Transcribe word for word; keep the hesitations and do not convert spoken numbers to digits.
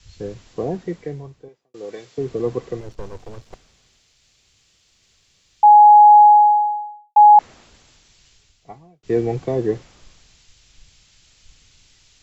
Sí, puedo decir que es Monte de San Lorenzo y solo porque me sonó como está. Ah, sí es Moncayo.